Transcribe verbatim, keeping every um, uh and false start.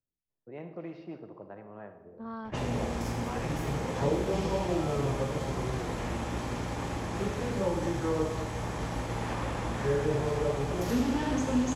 エントリーシートとか何もないので。ああ、そうですね。